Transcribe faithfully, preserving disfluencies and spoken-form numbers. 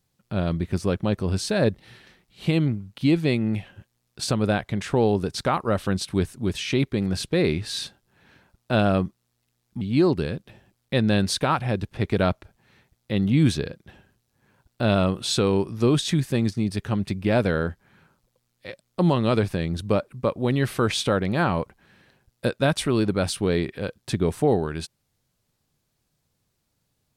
um, because like Michael has said, him giving some of that control that Scott referenced with, with shaping the space, uh, yield it, and then Scott had to pick it up and use it. Uh, so those two things need to come together, among other things. But but when you're first starting out, uh, that's really the best way uh, to go forward. Is